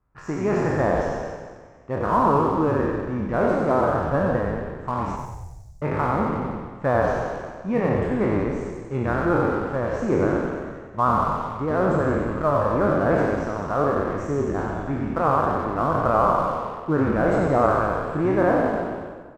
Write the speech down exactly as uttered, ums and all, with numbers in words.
is die eerste vers. Dit handel oor die duisendjarige binding van, ek gaan vers een en twee lees, en dan oor vers sewe, want die ouens wat die praat, heel luister, sal onthou dat ek gesê het, wie die praat, die land praat, oor die duisendjarige vrederik,